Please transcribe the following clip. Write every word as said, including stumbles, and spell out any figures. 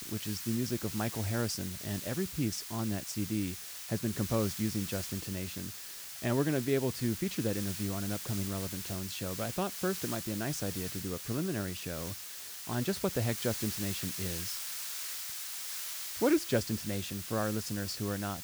which is the music of Michael Harrison, and every piece on that C D has been composed using Just Intonation. And we're going to be able to feature that interview on an upcoming Relevant Tones show, but I thought first it might be a nice idea to do a preliminary show on just what the heck Just Intonation is. What is Just Intonation for our listeners who are not